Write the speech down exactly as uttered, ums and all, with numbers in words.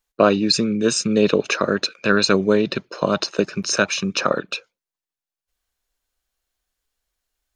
By using this natal chart, there is a way to plot the conception chart.